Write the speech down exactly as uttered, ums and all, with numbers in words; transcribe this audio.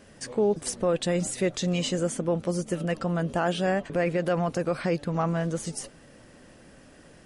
W społeczeństwie czy niesie za sobą pozytywne komentarze, bo jak wiadomo tego hejtu mamy dosyć